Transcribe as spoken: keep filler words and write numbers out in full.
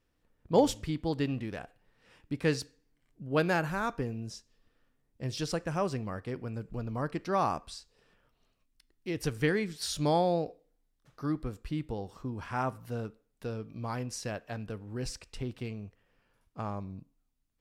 Most people didn't do that, because when that happens, and it's just like the housing market, when the when the market drops, it's a very small group of people who have the the mindset and the risk-taking um,